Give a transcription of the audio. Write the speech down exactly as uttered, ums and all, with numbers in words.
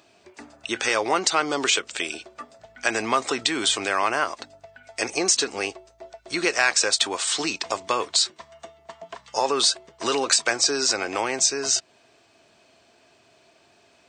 You pay a one-time membership fee and then monthly dues from there on out. And instantly, you get access to a fleet of boats. All those little expenses and annoyances,